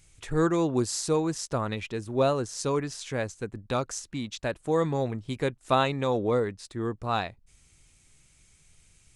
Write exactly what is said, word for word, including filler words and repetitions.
Turtle was so astonished as well as so distressed at the duck's speech that for a moment he could find no words to reply.